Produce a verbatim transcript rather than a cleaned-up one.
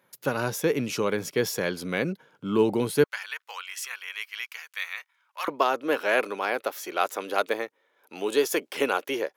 اس طرح سے انشورنس کے سیلز مین لوگوں سے پہلے پالیسیاں لینے کے لیے کہتے ہیں اور بعد میں غیر نمایاں تفصیلات سمجھاتے ہیں، مجھے اس سے گھن آتی ہے۔